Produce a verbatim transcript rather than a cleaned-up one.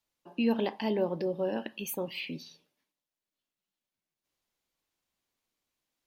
Hurle alors d'horreur et s'enfuit.